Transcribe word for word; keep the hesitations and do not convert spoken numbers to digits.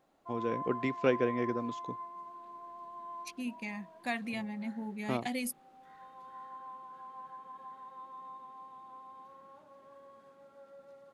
हो जाए, और डीप फ्राई करेंगे एकदम उसको। ठीक है, कर दिया मैंने, हो गया। हाँ अरे